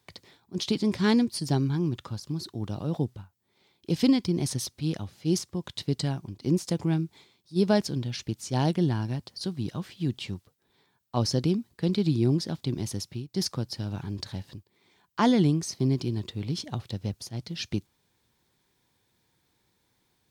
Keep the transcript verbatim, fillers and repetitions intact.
und steht in keinem Zusammenhang mit Kosmos oder Europa. Ihr findet den S S P auf Facebook, Twitter und Instagram, jeweils unter Spezial gelagert sowie auf YouTube. Außerdem könnt ihr die Jungs auf dem S S P Discord-Server antreffen. Alle Links findet ihr natürlich auf der Webseite Spezial.